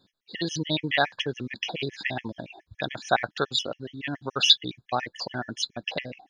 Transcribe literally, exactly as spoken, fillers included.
is named after the Mackay family, benefactors of the University by Clarence Mackay.